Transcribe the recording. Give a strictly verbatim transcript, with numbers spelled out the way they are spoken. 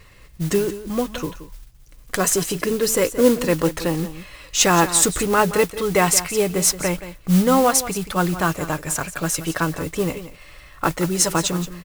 D. Motru, clasificându-se între bătrâni, și-ar suprima dreptul de a scrie despre noua spiritualitate dacă s-ar clasifica între tineri. Ar trebui să facem